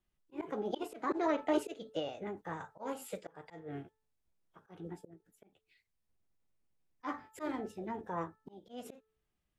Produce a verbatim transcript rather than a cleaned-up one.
なんか右ですバンドがいっぱいすぎて、なんかオアシスとか多分わかります。なんかそれあ、そうなんですよ。なんか、ね、ゲーセ